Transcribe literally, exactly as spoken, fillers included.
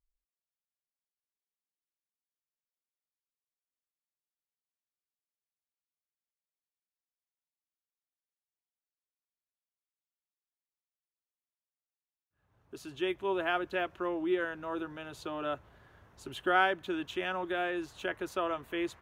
This is Jake Bull, the Habitat Pro. We are in northern Minnesota. Subscribe to the channel, guys. Check us out on Facebook.